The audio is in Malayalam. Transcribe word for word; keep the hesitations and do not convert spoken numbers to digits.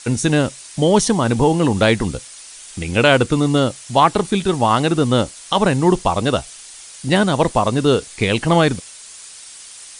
ഫ്രണ്ട്സിന് മോശം അനുഭവങ്ങൾ ഉണ്ടായിട്ടുണ്ട്. നിങ്ങളുടെ അടുത്ത് നിന്ന് വാട്ടർ ഫിൽറ്റർ വാങ്ങരുതെന്ന് അവർ എന്നോട് പറഞ്ഞതാ. ഞാൻ അവർ പറഞ്ഞത് കേൾക്കണമായിരുന്നു.